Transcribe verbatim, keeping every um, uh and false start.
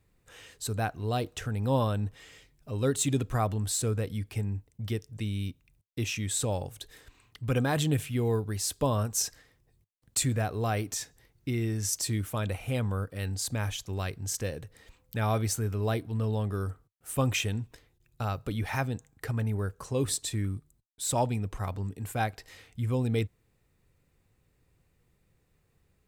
So that light turning on alerts you to the problem so that you can get the issue solved. But imagine if your response to that light is to find a hammer and smash the light instead. Now, obviously, the light will no longer function, uh, but you haven't come anywhere close to solving the problem. In fact, you've only made